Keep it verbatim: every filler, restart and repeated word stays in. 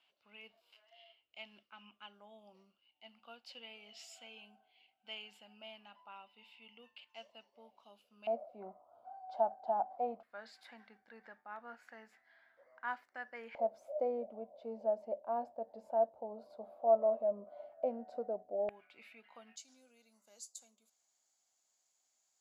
breathe and I'm alone. And God today is saying there is a man above. If you look at the book of Matthew chapter eight verse twenty-three, the Bible says, after they have stayed with Jesus, he asked the disciples to follow him into the boat. If you continue reading verse twenty-four,